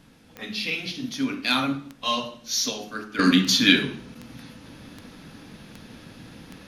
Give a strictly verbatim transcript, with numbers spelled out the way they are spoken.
and changed into an atom of sulfur thirty-two.